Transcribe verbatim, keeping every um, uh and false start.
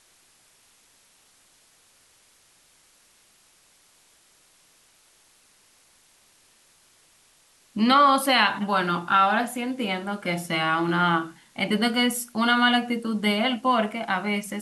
No, o sea, bueno, ahora sí entiendo que sea una, entiendo que es una mala actitud de él porque a veces